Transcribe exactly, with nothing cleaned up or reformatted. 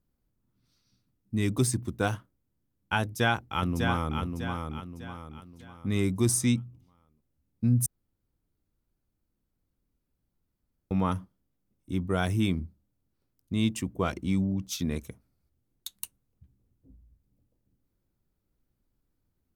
na-egosipụta aja anụmanụ na-egosi ntị ọma Ibrahim n'ịchụkwa iwu Chineke.